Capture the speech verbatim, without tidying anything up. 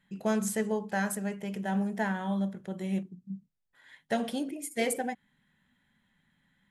E quando você voltar, você vai ter que dar muita aula para poder. Então, quinta e sexta vai.